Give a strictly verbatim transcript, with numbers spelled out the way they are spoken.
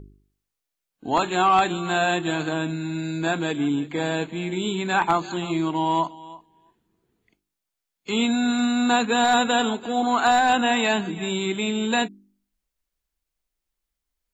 وجعلنا جهنم للكافرين حصيرا إن هذا القرآن يهدي للتي